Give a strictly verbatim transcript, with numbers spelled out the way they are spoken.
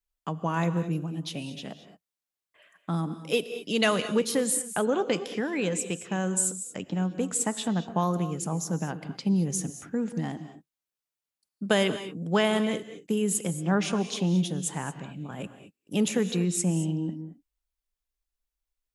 Uh, why would we wanna change it? Um, it you know, which is a little bit curious because, like, you know, a big section of quality is also about continuous improvement. But when these inertial changes happen, like introducing